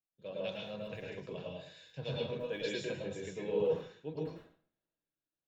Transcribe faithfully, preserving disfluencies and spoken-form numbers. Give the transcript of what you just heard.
がまあなくなったりとか、高くなったりしてたんですけど、僕